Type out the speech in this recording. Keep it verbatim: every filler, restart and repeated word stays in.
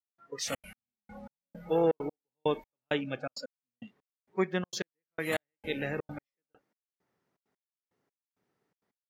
और वो बहुत तबाही मचा सकती हैं। कुछ दिनों से देखा गया है कि लहरों में